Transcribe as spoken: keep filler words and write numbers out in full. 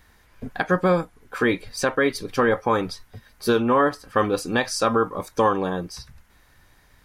Apropos Creek separates Victoria Point to the north from the next suburb of Thornlands.